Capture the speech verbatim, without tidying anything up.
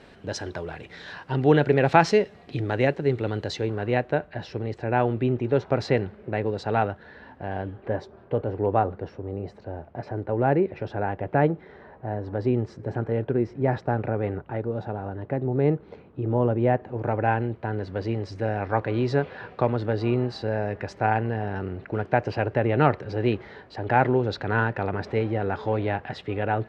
de Santa Eulàlia. Amb una primera fase immediata, d'implementació immediata, es subministrarà un vint-i-dos per cent d'aigua desalada de totes global que es subministra a Santa Eulàlia. Això serà aquest any. Els veïns de Sant Gertrudis ja estan rebent aigua desalada en aquest moment i molt aviat ho rebran tant els veïns de Roca Llisa com els veïns que estan connectats a l'artèria nord, és a dir, Sant Carlos, Escanar, Calamastella, La Joya, Espigueral,